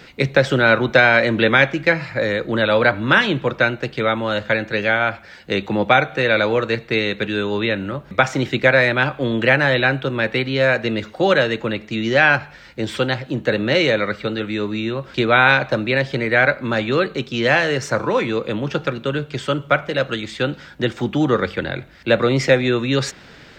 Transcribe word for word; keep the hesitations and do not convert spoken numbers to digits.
Esta es una ruta emblemática, eh, una de las obras más importantes que vamos a dejar entregadas eh, como parte de la labor de este periodo de gobierno. Va a significar además un gran adelanto en materia de mejora de conectividad en zonas intermedias de la región del Biobío, que va también a generar mayor equidad de desarrollo en muchos territorios que son parte de la proyección del futuro regional. La provincia de Biobío